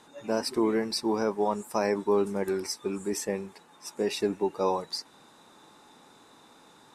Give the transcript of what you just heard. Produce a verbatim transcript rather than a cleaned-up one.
The students who have won five gold medals will be sent special book awards.